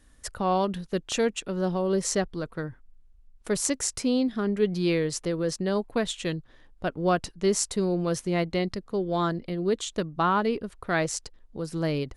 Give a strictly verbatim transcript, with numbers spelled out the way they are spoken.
It's called the Church of the Holy Sepulchre. For sixteen hundred years there was no question but what this tomb was the identical one in which the body of Christ was laid.